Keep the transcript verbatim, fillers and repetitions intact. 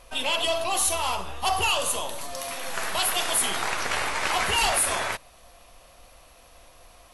Di Radio Clochard, applauso! Basta così! Applauso!